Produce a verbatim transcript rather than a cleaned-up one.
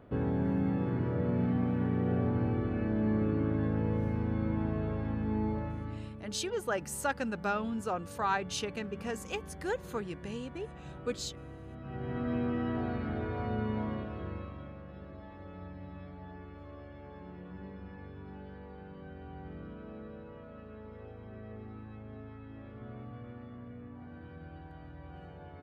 And she was like sucking the bones on fried chicken because it's good for you, baby, which...